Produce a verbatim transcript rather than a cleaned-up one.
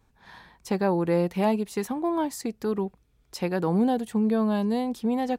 제가 올해 대학 입시에 성공할 수 있도록 제가 너무나도 존경하는 김이나